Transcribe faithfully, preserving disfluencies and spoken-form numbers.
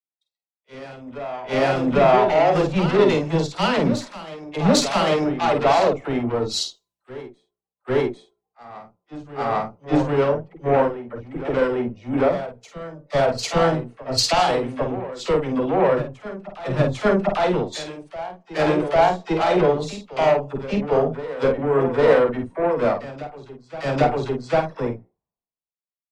And, uh, and uh, all that he did in his time, in his time, idolatry was great, great. Uh, Israel, uh, Israel, more particularly Judah, had turned, had turned aside from serving the Lord and had turned to idols. And in fact, the, and in fact, the idols of the people that were there before them. And that was exactly, and that was exactly